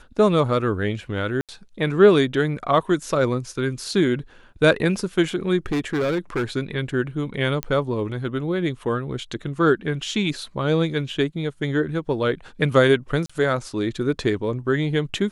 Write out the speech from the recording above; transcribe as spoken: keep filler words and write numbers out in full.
they'll know how to arrange matters. And really, during the awkward silence that ensued, that insufficiently patriotic person entered whom Anna Pavlovna had been waiting for and wished to convert, and she, smiling and shaking a finger at Hippolyte, invited Prince Vasily to the table, and bringing him two